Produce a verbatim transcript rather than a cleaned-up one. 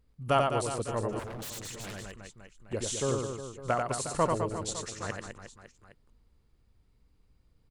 That was the trouble with Mister Snake. Yes, sir, that was the trouble with Mister Snake.